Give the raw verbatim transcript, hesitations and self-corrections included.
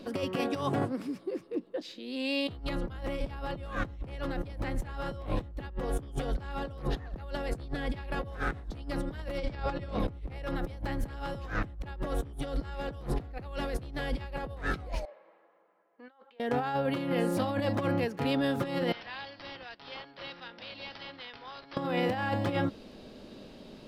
gay que yo. Chingue a su madre, ya valió. Era una fiesta en sábado. Trapos sucios, lávalos. Acabó la vecina, ya grabó. Chingue a su madre, ya valió. Era una fiesta en sábado. Trapos sucios, lávalos. Acabó la vecina, ya grabó. No quiero abrir el sobre porque es crimen federal. Pero aquí entre familia tenemos novedad.